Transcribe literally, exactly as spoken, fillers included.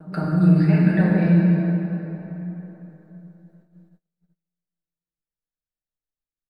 Còn nhiều khác nữa đâu em.